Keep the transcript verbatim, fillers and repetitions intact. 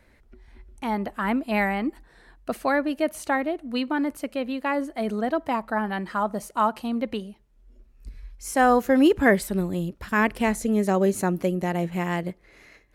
And I'm Erin. Before we get started, we wanted to give you guys a little background on how this all came to be. So for me personally, podcasting is always something that I've had